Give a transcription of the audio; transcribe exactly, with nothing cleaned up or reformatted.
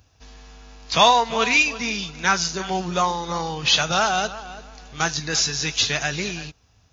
تا مریدی نزد مولانا شود مجلس ذکر علی